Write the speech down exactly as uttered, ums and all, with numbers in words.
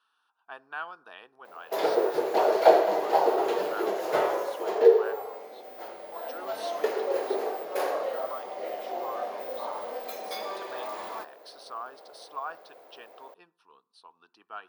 And now and then, when I listened to sweet flannels, or drew a sweet music over my English worlds, it seemed to me that I exercised a slight and gentle influence on the debate.